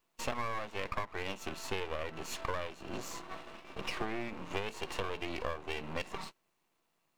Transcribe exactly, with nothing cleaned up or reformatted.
Summarise our comprehensive survey discloses the true versatility of their methods.